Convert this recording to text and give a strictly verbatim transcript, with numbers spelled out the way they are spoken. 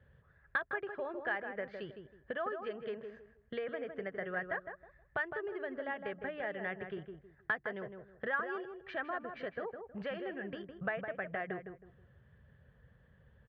అప్పటి హోం కార్యదర్శి రోయ్ జెంకిన్స్ లేవనెత్తిన తరువాత పంతొమ్మిది వందల డెబ్బై ఆరు నాటికి అతను రాయల్ క్షమాభిక్షతో జైలు నుండి బయటపడ్డాడు.